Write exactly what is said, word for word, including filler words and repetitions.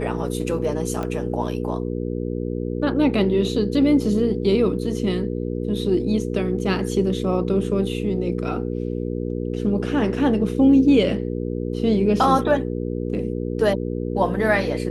然后去周边的小镇逛一逛。那那感觉是这边其实也有之前就是 Easter 假期的时候都说去那个什么看看那个枫叶，去一个哦对对对，我们这边也是